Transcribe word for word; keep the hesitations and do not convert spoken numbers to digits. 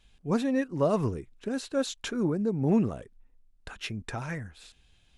Wasn't it lovely, just us two in the moonlight, touching tires?